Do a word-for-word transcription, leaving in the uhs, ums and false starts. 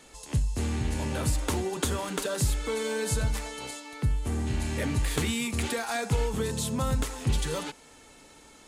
Um das Gute und das Böse. Im Krieg der Algorithmen stirbt